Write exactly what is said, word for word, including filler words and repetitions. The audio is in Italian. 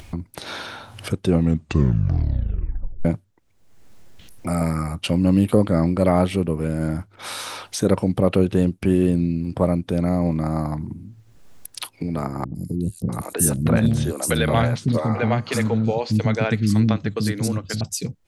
Effettivamente. Eh, ah, c'è un mio amico che ha un garage dove si era comprato ai tempi in quarantena una, una- ah, degli attrezzi, una mini Quelle, ma- le palestra. macchine composte, magari, che sono tante cose in uno. Che... Spazio.